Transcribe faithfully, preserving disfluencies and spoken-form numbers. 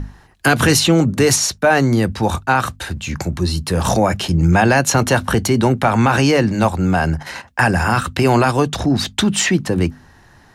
Impression d'Espagne pour harpe du compositeur Joaquín Malats, interprétée donc par Marielle Nordman à la harpe, et on la retrouve tout de suite avec